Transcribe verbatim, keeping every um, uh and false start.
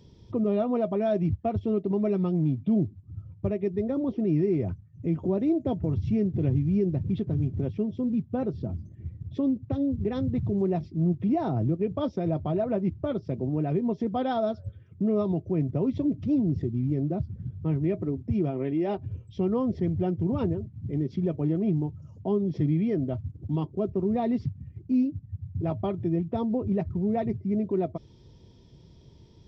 Cuando hablamos la palabra disperso no tomamos la magnitud. Para que tengamos una idea, el cuarenta por ciento de las viviendas que hizo esta administración son dispersas. Son tan grandes como las nucleadas. Lo que pasa es la palabra dispersa, como las vemos separadas, no nos damos cuenta. Hoy son quince viviendas, más unidad productiva. En realidad son once en planta urbana, en el siglo poliamismo, once viviendas, más cuatro rurales, y la parte del tambo, y las rurales tienen con la